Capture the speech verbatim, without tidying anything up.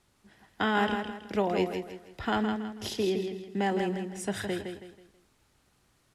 Ar roedd pan llun melyn sychu.